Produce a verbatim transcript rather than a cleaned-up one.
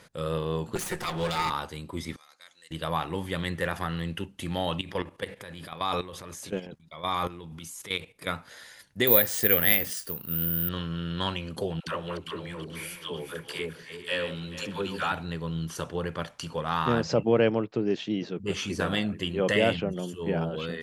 eh, queste tavolate in cui si fa la carne di cavallo. Ovviamente la fanno in tutti i modi, polpetta di cavallo, salsiccia di cavallo, bistecca. Devo essere onesto, non, non incontra molto il mio gusto perché è un tipo di carne con un sapore È un particolare, sapore molto deciso e decisamente particolare. Io piace o non intenso. piace.